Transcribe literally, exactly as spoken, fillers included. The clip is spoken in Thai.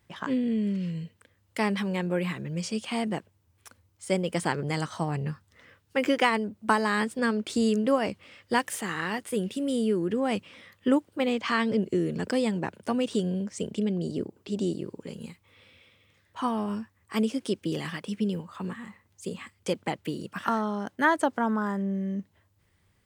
ค่ะอืมการทำงานบริหารมันไม่ใช่แค่แบบเซ็นเอกสารแบบในละครเนาะมันคือการบาลานซ์นำทีมด้วยรักษาสิ่งที่มีอยู่ด้วยลุกไปในทางอื่นๆแล้วก็ยังแบบต้องไม่ทิ้งสิ่งที่มันมีอยู่ที่ดีอยู่อะไรเงี้ยพออันนี้คือกี่ปีแล้วคะที่พี่นิวเข้ามาสี่เจ็ดแปดปีป่ะคะเอ่อน่าจะประมาณ